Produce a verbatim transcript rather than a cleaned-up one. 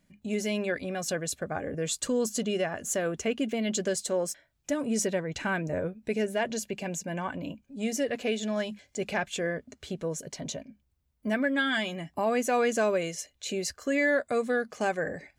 using your email service provider. There's tools to do that. So take advantage of those tools. Don't use it every time, though, because that just becomes monotony. Use it occasionally to capture people's attention. Number nine, always, always, always choose clear over clever.